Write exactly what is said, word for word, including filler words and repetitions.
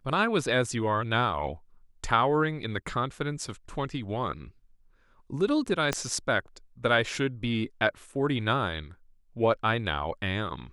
When I was as you are now, towering in the confidence of twenty-one, little did I suspect that I should be at forty-nine what I now am.